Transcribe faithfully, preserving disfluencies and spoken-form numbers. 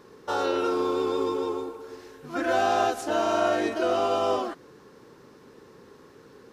Wracaj do